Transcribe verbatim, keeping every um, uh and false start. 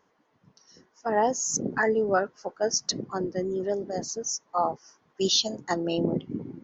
Farah's early work focused on the neural bases of vision and memory.